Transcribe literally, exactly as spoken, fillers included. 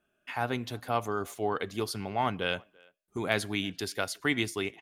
having to cover for Adilson Malanda, who, as we discussed previously,